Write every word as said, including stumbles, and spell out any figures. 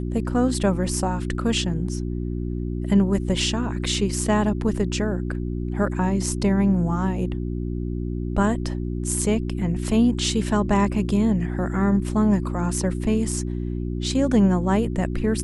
They closed over soft cushions, and with the shock she sat up with a jerk, her eyes staring wide. But, sick and faint, she fell back again, her arm flung across her face, shielding the light that pierced